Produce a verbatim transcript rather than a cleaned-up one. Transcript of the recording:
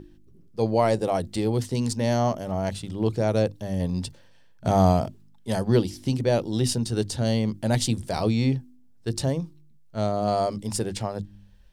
the way that I deal with things now, and I actually look at it and uh, you know really think about it, listen to the team, and actually value the team um, instead of trying to